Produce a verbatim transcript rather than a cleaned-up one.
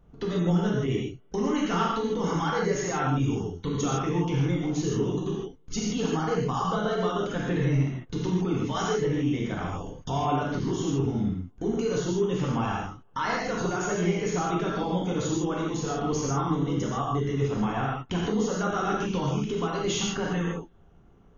तुम्हें मोहलत दे। उन्होंने कहा तुम तो हमारे जैसे आदमी हो, तुम चाहते हो कि हमें उनसे रोक दो जिनकी हमारे बाप दादा इबादत करते रहे हैं, तो तुम कोई वाज़ेह दलील लेकर आओ। क़ालत रुसुलुहुम, उनके रसूलों ने फरमाया। आयत का खुलासा यह है कि साबिका कौमों के रसूलों अलैहिस्सलाम ने उन्हें जवाब देते हुए फरमाया, क्या तुम उस अल्लाह ताला की तौहीद के बारे में शक कर रहे हो